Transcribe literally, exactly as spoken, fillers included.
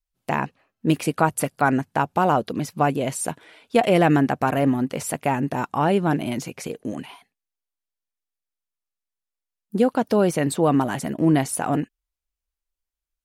selittää, miksi katse kannattaa palautumisvajeessa ja elämäntaparemontissa kääntää aivan ensiksi uneen. Joka toisen suomalaisen unessa on